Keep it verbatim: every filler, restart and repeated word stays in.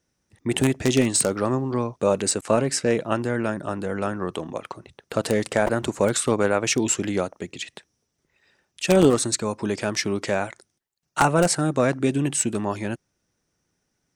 میتونید پیج اینستاگراممون رو به آدرس فارکسوی آندرلاین آندرلاین رو دنبال کنید تا ترید کردن تو فارکس رو به روش اصولی یاد بگیرید. چرا درست نیست که با پول کم شروع کرد؟ اول از همه باید بدونید سود ماهیانه